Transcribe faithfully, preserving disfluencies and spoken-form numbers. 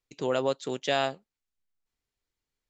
थोड़ा बहुत सोचा।